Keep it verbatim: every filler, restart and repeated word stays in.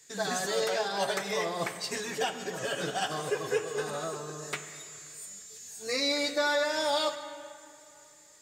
నీ దయా